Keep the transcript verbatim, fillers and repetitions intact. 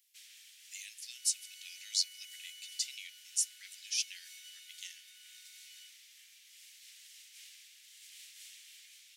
The influence of the Daughters of Liberty continued once the Revolutionary War began.